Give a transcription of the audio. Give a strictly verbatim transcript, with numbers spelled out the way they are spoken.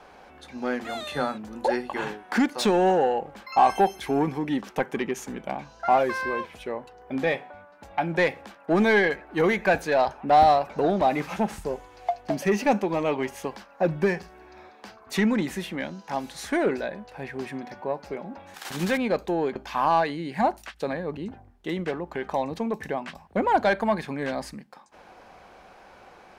정말 명쾌한 문제 해결. 그쵸. 아, 꼭 좋은 후기 부탁드리겠습니다. 아, 수고하십시오. 안돼 안돼 오늘 여기까지야. 나 너무 많이 받았어. 지금 세 시간 동안 하고 있어. 안돼. 질문이 있으시면 다음 주 수요일날 다시 오시면 될 것 같고요. 문쟁이가 또 다 이 해놨잖아요. 여기 게임별로 글카 어느 정도 필요한가 얼마나 깔끔하게 정리를 해놨습니까?